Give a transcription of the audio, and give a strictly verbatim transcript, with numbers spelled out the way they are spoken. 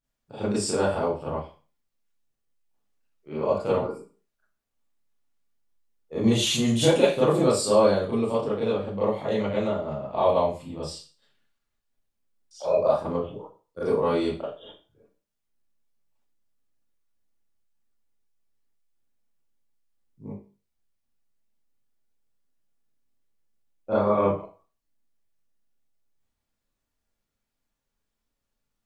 بحب السباحة أوي بصراحة. بيبقى أكتر. مش مش بشكل احترافي، بس اه يعني كل فترة كده بحب أروح أي مكان أقعد أعوم فيه بس. سواء بقى حمام سباحة نادي قريب. آه،